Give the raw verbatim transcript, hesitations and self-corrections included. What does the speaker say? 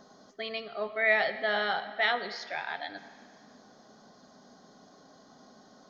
leaning over the balustrade and